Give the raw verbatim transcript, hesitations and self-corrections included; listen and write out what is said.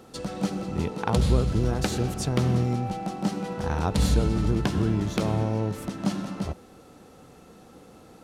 The hourglass of time, absolute resolve.